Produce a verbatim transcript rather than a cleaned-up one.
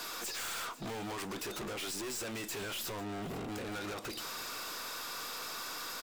Мы, может быть, это даже здесь заметили, что он иногда такие